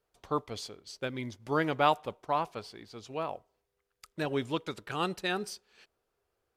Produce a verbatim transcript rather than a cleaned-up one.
purposes. That means bring about the prophecies as well. Now, we've looked at the contents.